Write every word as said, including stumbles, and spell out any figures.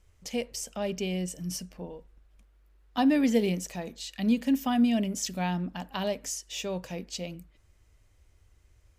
tips, ideas and support. I'm a resilience coach and you can find me on Instagram at Alex Shaw Coaching.